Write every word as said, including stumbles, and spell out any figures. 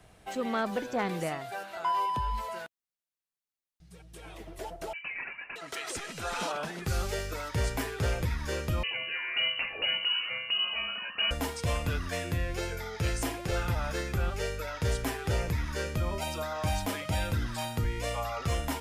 Cuma bercanda.